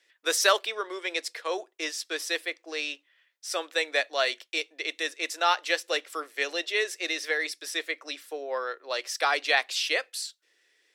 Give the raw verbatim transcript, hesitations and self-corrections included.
The Selkie removing its coat is specifically something that, like, it it does. It's not just, like, for villages. It is very specifically for, like, Skyjack's ships.